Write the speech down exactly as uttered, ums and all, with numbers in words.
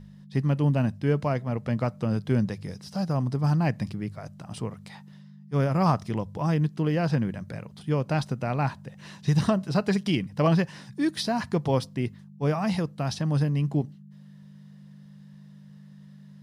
Sitten mä tuun tänne työpaikalle, mä rupean katsomaan näitä työntekijöitä. Se taitaa olla muuten vähän näidenkin vika, että on surkea. Joo, ja rahatkin loppu. Ai, nyt tuli jäsenyyden peruutus. Joo, tästä tää lähtee. Sitten saatte se kiinni. Tavallaan se yksi sähköposti voi aiheuttaa semmoisen niin kuin